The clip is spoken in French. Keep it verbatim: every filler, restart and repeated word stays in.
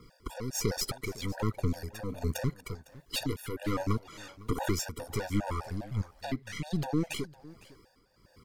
Presse à cette occasion qu'on a été en contact, qu'il a fallu un an pour que cette interview arrive. Et puis donc,